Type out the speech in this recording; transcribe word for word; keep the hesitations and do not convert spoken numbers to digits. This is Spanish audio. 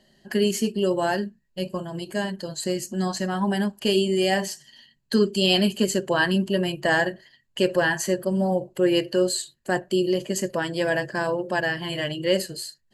crisis global económica, entonces no sé más o menos qué ideas tú tienes que se puedan implementar, que puedan ser como proyectos factibles que se puedan llevar a cabo para generar ingresos.